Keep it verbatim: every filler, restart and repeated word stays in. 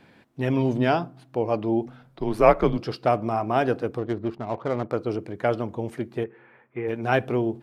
Nemluvňa z pohľadu toho základu, čo štát má mať, a to je protizdušná ochrana, pretože pri každom konflikte je najprv